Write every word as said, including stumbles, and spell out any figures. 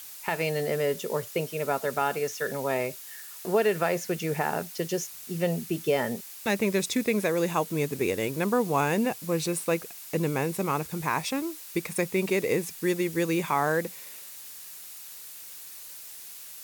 having an image or thinking about their body a certain way, what advice would you have to just even begin? I think there's two things that really helped me at the beginning. Number one was just like an immense amount of compassion, because I think it is really, really hard